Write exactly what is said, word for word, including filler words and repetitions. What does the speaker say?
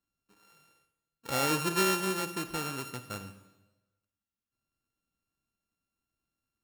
Uh, is it the way that you're telling this message?